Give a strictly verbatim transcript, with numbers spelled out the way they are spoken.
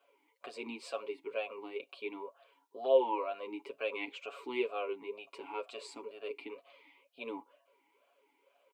because they need somebody to bring, like, you know, lore, and they need to bring extra flavour, and they need to have just somebody that can, you know,